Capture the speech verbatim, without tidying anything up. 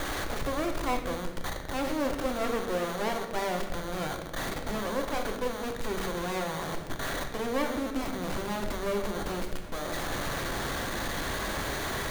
If the race happens, Hydra has been overboard a lot of barrels on that, and it will look like a big victory for the Allies. But he won't be beaten if he knows the road to the base is closed.